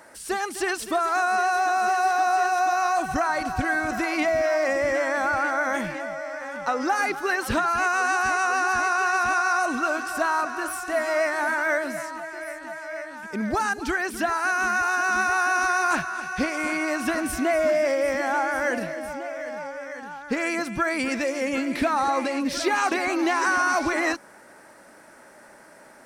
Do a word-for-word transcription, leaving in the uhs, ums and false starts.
Senses fall right through the air. A lifeless heart looks up the stairs. In wondrous awe, he is ensnared. He is breathing, calling, shouting now with